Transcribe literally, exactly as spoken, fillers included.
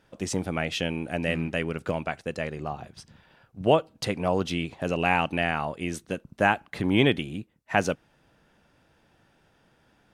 this information and then they would have gone back to their daily lives. What technology has allowed now is that that community has a